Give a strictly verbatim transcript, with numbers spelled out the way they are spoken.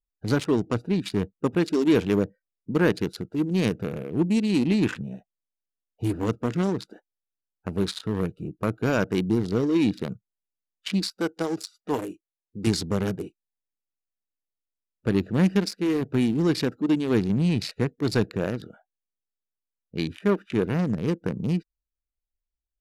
Зашел постричься, попросил вежливо: «Братец, ты мне это, убери лишнее». И вот, пожалуйста. Высокий, покатый, без залысин. Чисто Толстой, без бороды. Парикмахерская появилась откуда ни возьмись, как по заказу. Еще вчера на этом месте